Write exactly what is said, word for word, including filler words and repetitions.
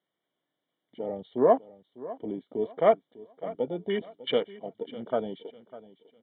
Jaran Surah, Police Coast Guard, and Baptist Church of the Incarnation.